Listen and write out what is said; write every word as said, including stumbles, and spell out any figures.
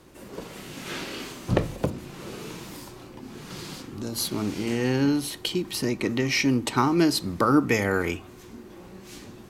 This one is Keepsake Edition Thomas Burberry.